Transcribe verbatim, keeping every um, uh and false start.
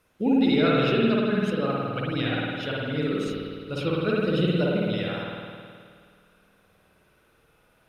Un dia l'agent de premsa de la companyia, Jack Mills, la sorprèn llegint la Bíblia.